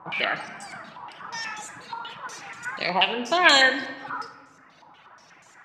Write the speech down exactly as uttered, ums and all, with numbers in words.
Up there. They're having fun.